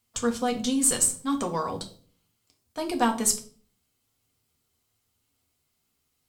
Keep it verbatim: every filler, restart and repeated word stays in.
to reflect Jesus, not the world. Think about this.